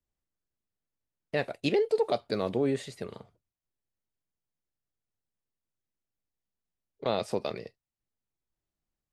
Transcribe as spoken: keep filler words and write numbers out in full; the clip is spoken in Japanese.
え、なんか、イベントとかってのはどういうシステムなの？まあ、そうだね。